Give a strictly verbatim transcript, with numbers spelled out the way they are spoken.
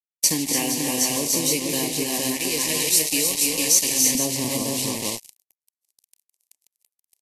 central en qualsevol projecte de programari és la gestió i el seguiment dels errors.